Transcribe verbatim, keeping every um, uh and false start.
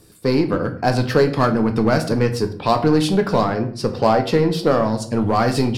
favor as a trade partner with the West amidst its population decline, supply chain snarls, and rising